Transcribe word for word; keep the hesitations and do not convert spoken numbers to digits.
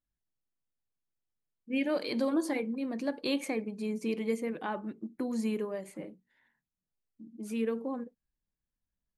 Zero दोनों side भी, मतलब एक साइड भी जी जीरो, जैसे आप टू जीरो ऐसे। जीरो को हम